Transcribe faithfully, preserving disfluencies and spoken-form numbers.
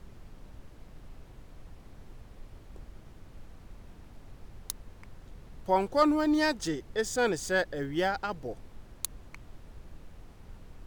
Pɔnkɔ no ani agye esiane sɛ awia abɔ.